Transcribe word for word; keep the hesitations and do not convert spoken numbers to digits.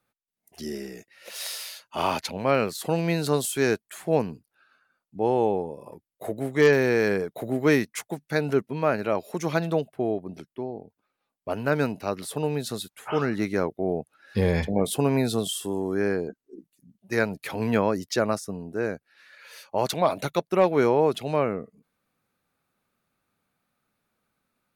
예. 아 정말 손흥민 선수의 투혼 뭐 고국의 고국의 축구 팬들뿐만 아니라 호주 한인동포 분들도 만나면 다들 손흥민 선수의 투혼을 얘기하고 예. 정말 손흥민 선수에 대한 격려 잊지 않았었는데 아 정말 안타깝더라고요. 정말